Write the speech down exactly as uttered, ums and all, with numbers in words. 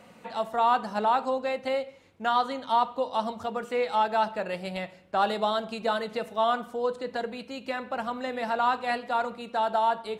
अफराद हलाक हो गए थे। नाज़रीन, आपको अहम खबर से आगाह कर रहे हैं। तालिबान की जानिब से अफगान फौज के तरबीती कैंप पर हमले में हलाक एहलकारों की तादाद एक